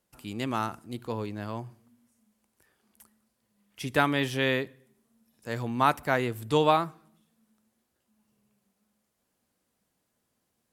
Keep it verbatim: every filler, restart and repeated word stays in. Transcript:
nemá nikoho iného. Čítame, že tá jeho matka je vdova.